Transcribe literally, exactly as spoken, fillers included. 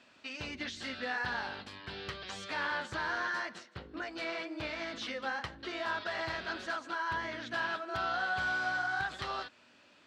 Видишь себя, сказать мне нечего, ты об этом все знаешь давно.